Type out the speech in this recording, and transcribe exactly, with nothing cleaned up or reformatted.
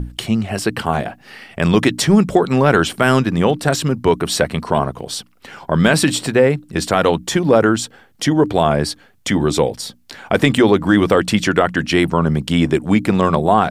King Hezekiah, and look at two important letters found in the Old Testament book of Second Chronicles. Our message today is titled Two Letters, Two Replies, Two Results. I think you'll agree with our teacher, Doctor J. Vernon McGee, that we can learn a lot